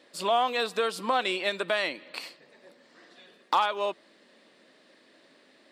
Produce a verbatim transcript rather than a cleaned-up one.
as long as there's money in the bank. I will